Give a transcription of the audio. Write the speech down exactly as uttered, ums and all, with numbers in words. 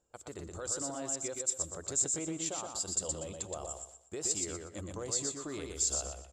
Gifted in personalized gifts from participating shops until May twelfth. This year, embrace your creative side.